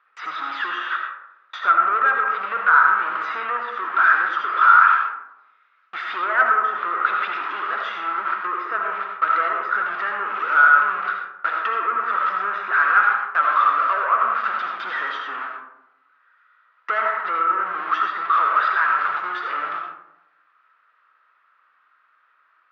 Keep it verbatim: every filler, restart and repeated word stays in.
til Jesus, som netop et lille barn med en tillidsfuld barnetro har. I fjerde Mosebog kapitel enogtyve læser vi, hvordan israelitterne i ørkenen var døende for fire slanger, der var kommet over dem, fordi de havde synd. Da lavede Moses en kobberslange på Guds anlig.